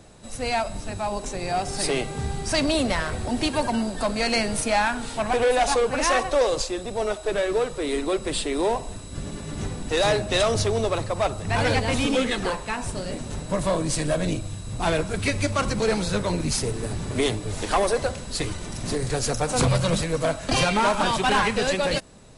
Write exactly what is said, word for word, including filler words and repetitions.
Sea, sepa boxeo, soy, sí. soy Mina, un tipo con, con violencia. Por Pero la sorpresa pegar. es todo, si el tipo no espera el golpe y el golpe llegó, te da, te da un segundo para escaparte. Dale, ver, Castellini, por, ejemplo, ¿acaso de? Por favor, Griselda, vení. A ver, ¿qué, qué parte podríamos hacer con Griselda? Bien, ¿dejamos esta? Sí, el zapato, zapato no sirve para... Llamá al Super Agente ochenta y seis.